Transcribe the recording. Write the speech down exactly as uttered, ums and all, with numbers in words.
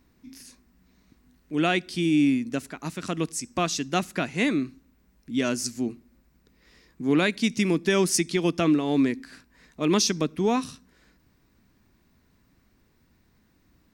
אולי כי דווקא אף אחד לא ציפה שדווקא הם יעזבו. ואולי כי תימותאוס הכיר אותם לעומק. אבל מה שבטוח,